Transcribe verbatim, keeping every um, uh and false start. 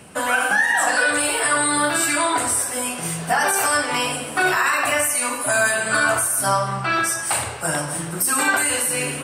Tell me how much you miss me. That's funny. I guess you heard my songs. Well, I'm too busy.